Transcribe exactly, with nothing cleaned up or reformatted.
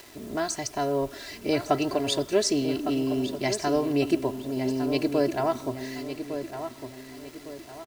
Más ha estado eh, Joaquín con nosotros y, y, y ha estado mi equipo, mi, mi equipo de trabajo.